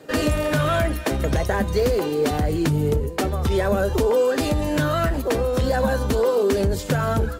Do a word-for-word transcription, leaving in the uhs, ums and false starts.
A better day, I hear. See, I was holding on. See, I was going strong.